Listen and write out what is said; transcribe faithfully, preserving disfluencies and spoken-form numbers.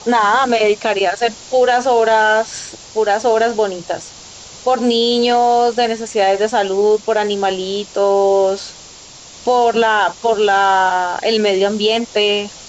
Nada, me dedicaría a hacer puras obras, puras obras bonitas. Por niños, de necesidades de salud, por animalitos, por la, por la, el medio ambiente.